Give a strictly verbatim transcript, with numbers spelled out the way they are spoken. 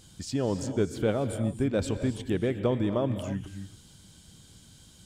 Ici, on dit de différentes unités de la Sûreté du Québec, dont des membres du